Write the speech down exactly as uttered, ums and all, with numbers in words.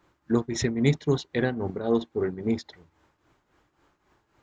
Los viceministros eran nombrados por el ministro.